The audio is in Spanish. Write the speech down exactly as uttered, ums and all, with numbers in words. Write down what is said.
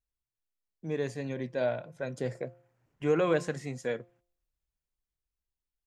Mire, señorita Francesca, yo le voy a ser sincero.